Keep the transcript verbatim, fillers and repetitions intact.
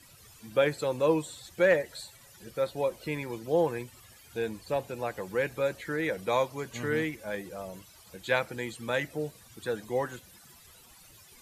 based on those specs, if that's what Kenny was wanting, then something like a redbud tree, a dogwood tree, mm-hmm. a, um, a Japanese maple, which has gorgeous